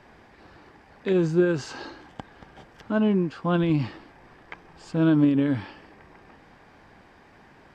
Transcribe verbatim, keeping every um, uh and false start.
is this one hundred twenty centimeter